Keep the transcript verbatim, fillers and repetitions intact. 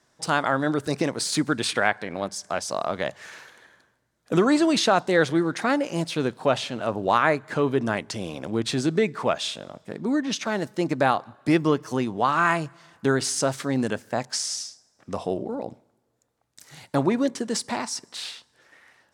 time. I remember thinking it was super distracting once I saw, okay. And the reason we shot there is we were trying to answer the question of why covid nineteen, which is a big question, okay? But we were just trying to think about biblically why there is suffering that affects the whole world. And we went to this passage.